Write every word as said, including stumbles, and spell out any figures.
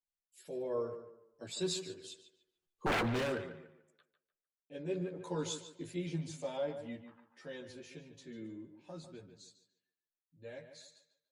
for our sisters who are married. And then, of course, Ephesians five, you transition to husbands next.